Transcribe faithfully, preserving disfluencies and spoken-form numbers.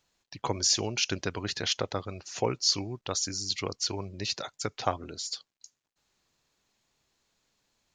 Die Kommission stimmt der Berichterstatterin voll zu, dass diese Situation nicht akzeptabel ist.